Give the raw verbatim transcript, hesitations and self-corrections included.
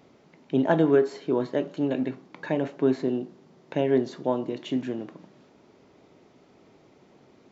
in other words he was acting like the kind of person parents warn their children about